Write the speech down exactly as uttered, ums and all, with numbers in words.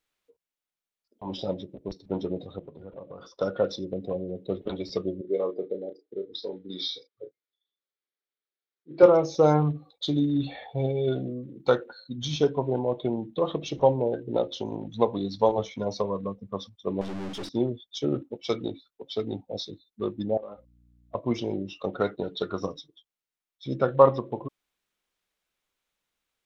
Myślałem, że po prostu będziemy trochę po tych etapach skakać i ewentualnie ktoś będzie sobie wybierał te tematy, które są bliższe. I teraz, czyli tak dzisiaj powiem o tym, trochę przypomnę, na czym znowu jest wolność finansowa dla tych osób, które może nie uczestniczyły czy w poprzednich, w poprzednich naszych webinarach, a później już konkretnie od czego zacząć. Czyli tak bardzo pokrótce.